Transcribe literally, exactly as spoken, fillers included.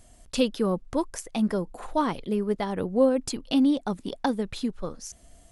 Take your books and go quietly without a word to any of the other pupils.